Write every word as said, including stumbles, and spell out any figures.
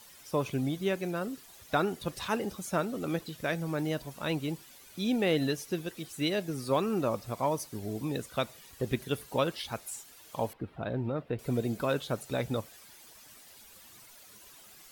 Social Media genannt. Dann total interessant, und da möchte ich gleich nochmal näher drauf eingehen, E-Mail-Liste wirklich sehr gesondert herausgehoben. Mir ist gerade der Begriff Goldschatz aufgefallen. Ne? Vielleicht können wir den Goldschatz gleich noch